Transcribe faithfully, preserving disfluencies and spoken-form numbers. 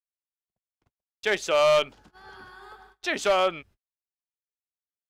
Jason! Jason!